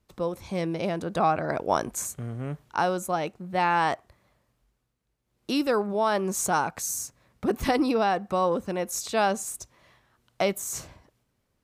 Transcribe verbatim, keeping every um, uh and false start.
both him and a daughter at once. Mm-hmm. I was like, that either one sucks, but then you had both, and it's just, it's,